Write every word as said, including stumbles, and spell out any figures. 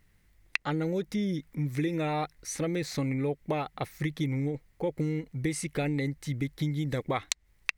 Anangoti mvlenga srame sonilokpa Afriki nungo kokun besi kan nenti bekingi dakpa.